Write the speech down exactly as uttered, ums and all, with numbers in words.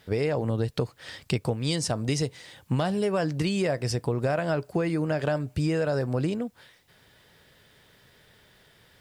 Ve a uno de estos que comienzan, dice, más le valdría que se colgaran al cuello una gran piedra de molino